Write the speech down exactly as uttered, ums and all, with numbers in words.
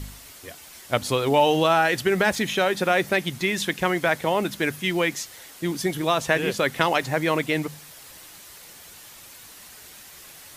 Yeah, absolutely. Well, uh, it's been a massive show today. Thank you, Diz, for coming back on. It's been a few weeks since we last had yeah. you, so I can't wait to have you on again.